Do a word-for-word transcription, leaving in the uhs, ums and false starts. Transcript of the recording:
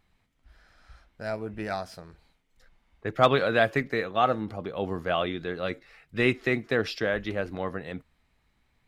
That would be awesome. They probably, I think they, a lot of them probably overvalue. They're like, they think their strategy has more of an impact